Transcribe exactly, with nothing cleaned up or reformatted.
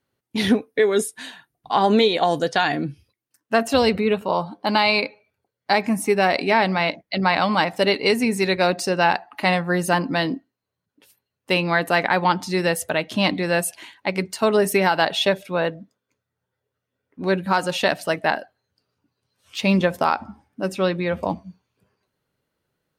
it was all me all the time. That's really beautiful. And I, I can see that, yeah, in my, in my own life, that it is easy to go to that kind of resentment thing where it's like, I want to do this, but I can't do this. I could totally see how that shift would, would cause a shift, like that change of thought. That's really beautiful.